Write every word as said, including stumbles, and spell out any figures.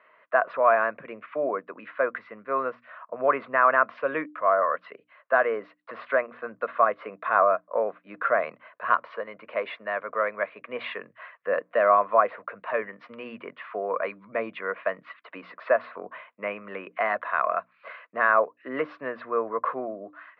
That's why I am putting forward that we focus in Vilnius on what is now an absolute priority, that is, to strengthen the fighting power of Ukraine, perhaps an indication there of a growing recognition that there are vital components needed for a major offensive to be successful, namely air power. Now, listeners will recall